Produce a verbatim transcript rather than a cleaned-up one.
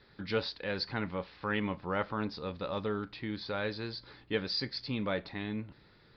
just as kind of a frame of reference of the other two sizes. You have a sixteen by ten